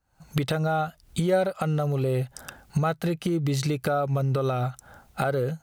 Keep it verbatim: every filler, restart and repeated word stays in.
बिथाङा इयार अन्नामुले, मातृ की बिजली का मंडोला आरो